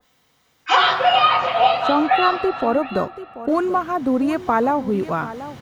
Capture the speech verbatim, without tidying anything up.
ᱥᱚᱝᱠᱨᱟᱱᱛᱤ ᱯᱚᱨᱚᱵᱽ ᱫᱚ ᱯᱩᱱ ᱢᱟᱦᱟ ᱫᱩᱨᱤᱭᱟᱹ ᱯᱟᱞᱟᱣ ᱦᱩᱭᱩᱜᱼᱟ।